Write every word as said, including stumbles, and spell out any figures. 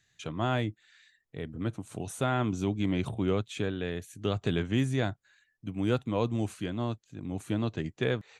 שמאי, באמת מפורסם, זוג עם איכויות של סדרת טלוויזיה, דמויות מאוד מאופיינות, מאופיינות היטב.